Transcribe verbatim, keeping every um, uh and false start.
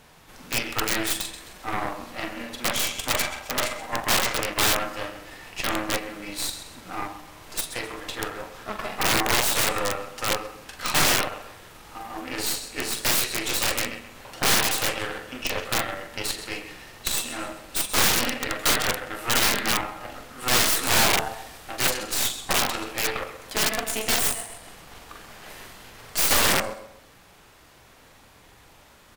being produced, um, and it's much, much, much more harshly violent than showing rape movies, um, this paper material. Okay. Um, also, the, the content um, is, is basically just like in porn, just like your inkjet primary, basically, you know, splashing in a printer at a very, uh, very small distance onto the paper. Do you want to come see this?